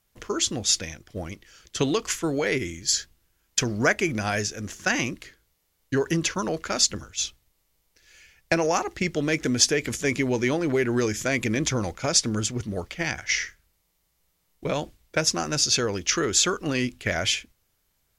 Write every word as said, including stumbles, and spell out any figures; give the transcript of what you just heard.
personal standpoint to look for ways to recognize and thank your internal customers. And a lot of people make the mistake of thinking, well, the only way to really thank an internal customer is with more cash. Well, that's not necessarily true. Certainly cash